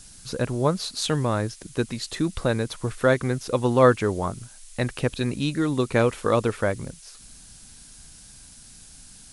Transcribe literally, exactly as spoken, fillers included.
at once surmised that these two planets were fragments of a larger one, and kept an eager lookout for other fragments.